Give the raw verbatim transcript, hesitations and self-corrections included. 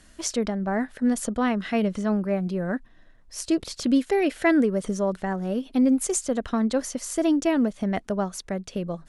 Mister Dunbar, from the sublime height of his own grandeur, stooped to be very friendly with his old valet, and insisted upon Joseph sitting down with him at the well-spread table.